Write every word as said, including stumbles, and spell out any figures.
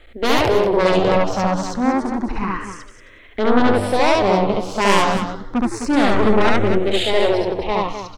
That little radio saw swords of the past, and when it saw them, it sighed, but still remembering the shadows of the past.